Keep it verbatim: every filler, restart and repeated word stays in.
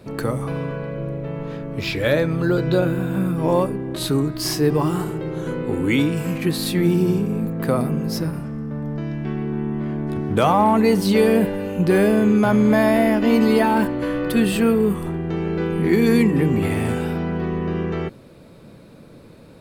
Car j'aime l'odeur au-dessous de ses bras. Oui, je suis comme ça. Dans les yeux de ma mère, il y a toujours une lumière.